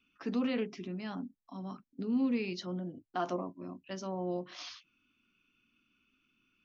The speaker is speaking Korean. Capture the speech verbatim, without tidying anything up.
그 노래를 들으면 어 막 눈물이 저는 나더라고요. 그래서